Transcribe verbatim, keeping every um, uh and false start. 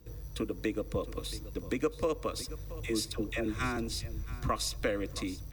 to the bigger purpose. The bigger purpose is to enhance prosperity